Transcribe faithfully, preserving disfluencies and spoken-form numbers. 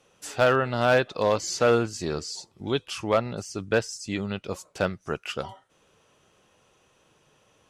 Fahrenheit or Celsius? Which one is the best unit of temperature?